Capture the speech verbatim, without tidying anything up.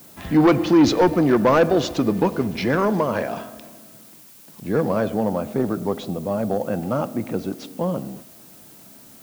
You would please open your Bibles to the book of Jeremiah. Jeremiah is one of my favorite books in the Bible, and not because it's fun.